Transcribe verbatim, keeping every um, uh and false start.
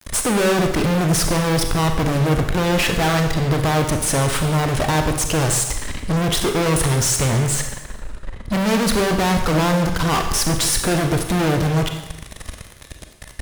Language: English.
It's the road at the end of the Squire's property where the parish of Allington divides itself from that of Abbott's Guest, in which the Earl's house stands, and made his way back along the copse which skirted the field in which